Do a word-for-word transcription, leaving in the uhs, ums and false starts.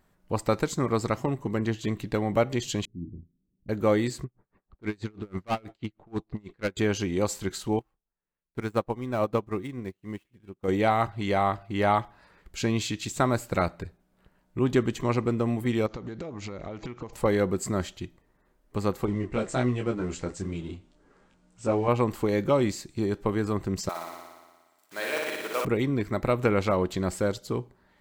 W ostatecznym rozrachunku będziesz dzięki temu bardziej szczęśliwy. Egoizm, który jest źródłem walki, kłótni, kradzieży i ostrych słów, który zapomina o dobru innych i myśli tylko ja, ja, ja, przyniesie ci same straty. Ludzie być może będą mówili o tobie dobrze, ale tylko w twojej obecności. Poza twoimi plecami nie będą już tacy mili. Zauważą twój egoizm i odpowiedzą tym samym. Najlepiej, by dobro innych naprawdę leżało ci na sercu